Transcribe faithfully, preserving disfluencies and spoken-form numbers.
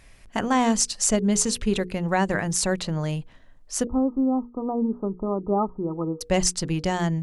At last, said Missus Peterkin rather uncertainly, "Suppose we ask the lady from Philadelphia what is best to be done.